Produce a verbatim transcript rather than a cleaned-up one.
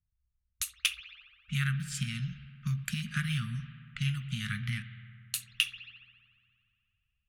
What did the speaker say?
Pyerabicel pok ki aryo kelo pyeradek.